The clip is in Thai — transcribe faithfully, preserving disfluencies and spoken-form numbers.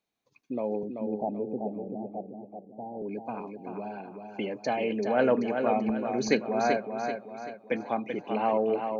เราเรามีความรู้สึกแบบเศร้าหรือเปล่าหรือว่าเสียใจหรือว่าเรามีความรู้สึกว่าเป็นความผิดเรา